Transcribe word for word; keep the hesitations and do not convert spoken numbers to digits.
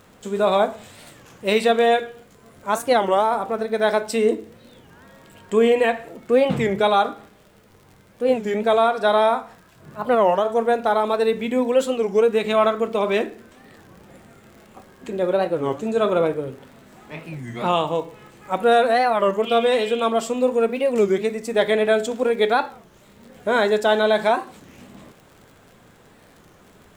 সুবিধা হয়। এই হিসাবে আজকে আমরা আপনাদেরকে দেখাচ্ছি টুইন টুইন তিন কালার টুইন তিন কালার যারা আপনারা অর্ডার করবেন তারা আমাদের এই ভিডিওগুলো সুন্দর করে দেখে অর্ডার করতে হবে। তিনটা করে বাইর করবেন, তিন জোড়া করে বাইর করবেন, হ্যাঁ হোক আপনার অর্ডার করতে হবে। এই জন্য আমরা সুন্দর করে ভিডিওগুলো দেখে দিচ্ছি। দেখেন এটা হচ্ছে উপরের গেট আপ, হ্যাঁ এই যে চায়না লেখা,